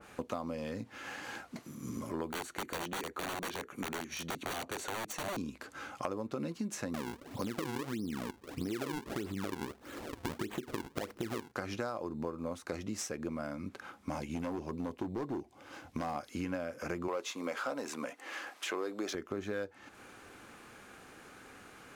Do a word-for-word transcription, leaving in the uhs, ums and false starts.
hodnotami. Logicky každý ekonom by řekl, no vždyť máte svůj ceník, ale on to není ceník, on je to měření, měření změru. Protože každá odbornost, každý segment má jinou hodnotu bodu, má jiné regulační mechanismy. Člověk by řekl, že